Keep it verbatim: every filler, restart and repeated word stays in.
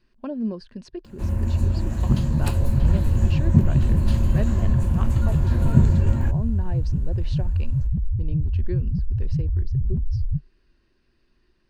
One of the most conspicuous of the chiefs who fought in the Battle of Miami was Schurkenreiter. Red men could not fight with arrows with long knives and leather stockings, meaning the dragoons with their sabers and boots.